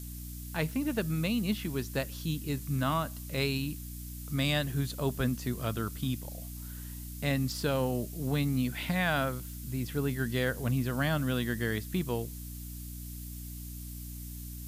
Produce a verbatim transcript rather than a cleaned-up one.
I think that the main issue is that he is not a man who's open to other people. And so when you have these really gregarious, when he's around really gregarious people,